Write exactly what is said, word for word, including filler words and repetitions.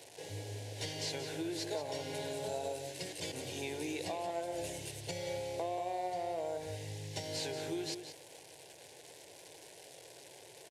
So who's gone to love? And here we are, are. So who's